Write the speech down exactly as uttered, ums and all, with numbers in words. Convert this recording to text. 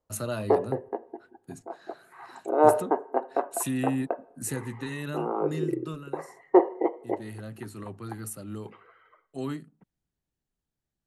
pasar a ello, ¿no? Pues, ¿listo? Si, si a ti te dieran mil dólares y te dijeran que solo puedes gastarlo hoy